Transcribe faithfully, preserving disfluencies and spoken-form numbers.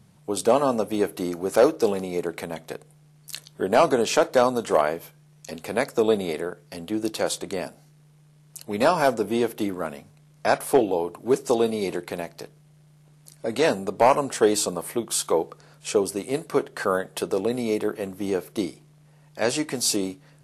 was done on the V F D without the lineator connected. We're now going to shut down the drive and connect the lineator and do the test again. We now have the V F D running at full load with the lineator connected. Again, the bottom trace on the Fluke scope shows the input current to the lineator and V F D. As you can see,